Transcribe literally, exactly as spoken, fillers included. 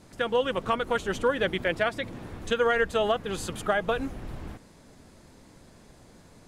Down below, leave a comment, question, or story. That'd be fantastic. To the right or to the left, there's a subscribe button.